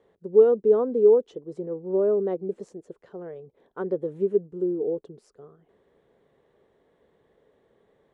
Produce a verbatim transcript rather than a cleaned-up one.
The world beyond the orchard was in a royal magnificence of colouring under the vivid blue autumn sky.